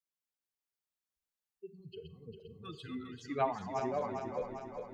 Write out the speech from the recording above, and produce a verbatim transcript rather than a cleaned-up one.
Si va avanti, si va avanti.